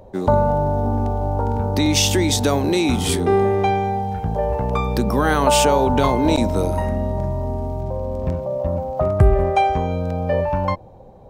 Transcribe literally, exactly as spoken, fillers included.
These streets don't need you. The ground show don't neither.